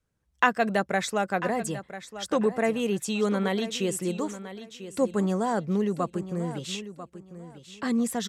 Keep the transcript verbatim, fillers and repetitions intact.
А когда прошла к ограде, чтобы проверить ее на наличие следов, то поняла одну любопытную вещь. Они сожгли